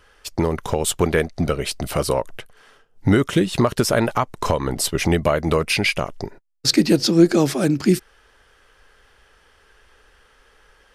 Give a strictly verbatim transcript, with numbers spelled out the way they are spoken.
und Korrespondentenberichten versorgt. Möglich macht es ein Abkommen zwischen den beiden deutschen Staaten. Es geht ja zurück auf einen Brief